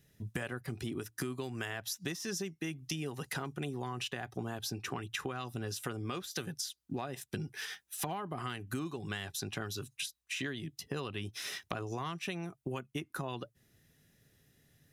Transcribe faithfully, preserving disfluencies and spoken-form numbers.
better compete with Google Maps. This is a big deal. The company launched Apple Maps in twenty twelve and has, for the most of its life, been far behind Google Maps in terms of just sheer utility by launching what it called